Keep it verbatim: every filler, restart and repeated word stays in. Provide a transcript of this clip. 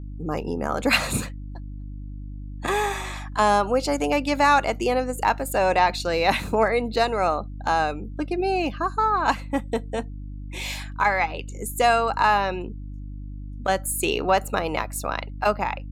my email address, um, which I think I give out at the end of this episode, actually, or in general. Um, look at me. Haha. All right. So um, let's see. What's my next one? Okay.